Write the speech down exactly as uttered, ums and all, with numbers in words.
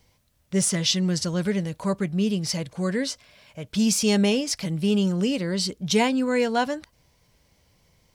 The session was delivered in the corporate meetings headquarters at P C M A's Convening Leaders, January eleventh,